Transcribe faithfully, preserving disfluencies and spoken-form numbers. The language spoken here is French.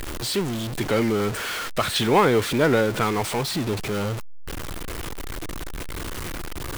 aussi, vous t'es quand même euh, parti loin et au final, euh, t'as un enfant aussi, donc... Euh...